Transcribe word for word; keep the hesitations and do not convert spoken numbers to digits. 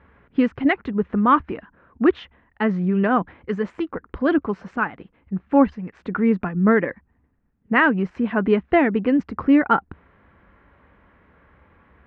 He is connected with the Mafia, which, as you know, is a secret political society enforcing its degrees by murder. Now you see how the affair begins to clear up.